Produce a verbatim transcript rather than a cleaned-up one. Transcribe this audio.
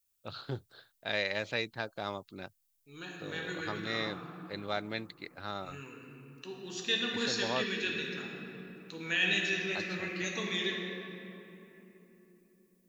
ऐसा ही था काम अपना। मैं मैं भी तो वही हमने था। एनवायरनमेंट के, हाँ, हम्म। तो उसके ना कोई इसमें सेफ्टी बहुत। मेजर नहीं था। तो मैंने जब मैं अच्छा। एक्सपेरिमेंट किया तो मेरे